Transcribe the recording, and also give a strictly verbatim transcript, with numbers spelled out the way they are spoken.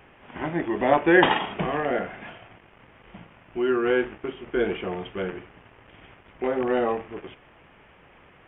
I think we're about there. All right. We're ready to put some finish on this baby. Playing around with the